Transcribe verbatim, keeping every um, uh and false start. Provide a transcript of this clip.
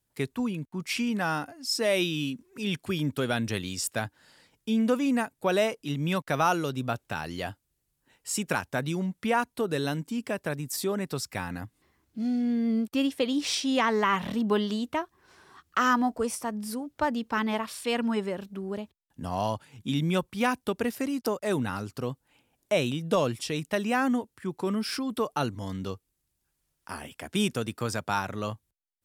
che tu in cucina sei il quinto evangelista. Indovina qual è il mio cavallo di battaglia. Si tratta di un piatto dell'antica tradizione toscana. Mm, ti riferisci alla ribollita? Amo questa zuppa di pane raffermo e verdure. No, il mio piatto preferito è un altro. È il dolce italiano più conosciuto al mondo. Hai capito di cosa parlo?